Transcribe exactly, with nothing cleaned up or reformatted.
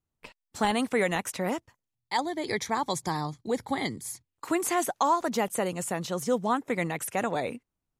Planning for your next trip? Elevate your travel style with Quince. Quince has all the jet-setting essentials you'll want for your next getaway,